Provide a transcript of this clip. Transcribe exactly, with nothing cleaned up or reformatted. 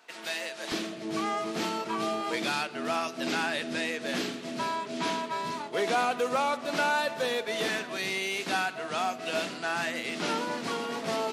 Baby, we got to rock the night, baby. We got to rock the night, baby. Yes, we got to rock the night.